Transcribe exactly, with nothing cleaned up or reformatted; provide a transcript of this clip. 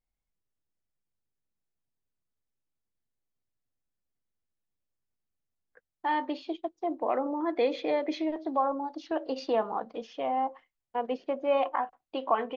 আহ বিশ্বের সবচেয়ে বড় মহাদেশ আহ, বিশ্বের সবচেয়ে বড় মহাদেশ হলো এশিয়া মহাদেশ। আহ, আহ, বিশ্বে যে আটটি